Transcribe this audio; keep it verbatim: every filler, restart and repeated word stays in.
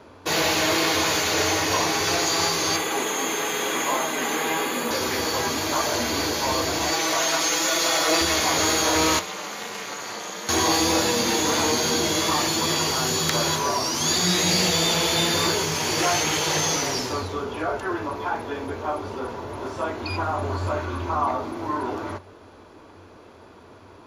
Joker in the pack then becomes the, the safety car or safety cars plural.